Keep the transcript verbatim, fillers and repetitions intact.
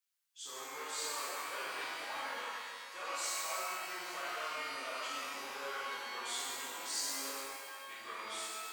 So it was uh, very informative. Tell us, how did you find out you were actually go there in person to see them? Because